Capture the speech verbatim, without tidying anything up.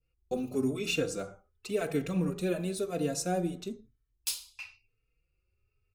omukuru w'ishaza tiyatweta omu ruteera n'izooba lya sabiiti.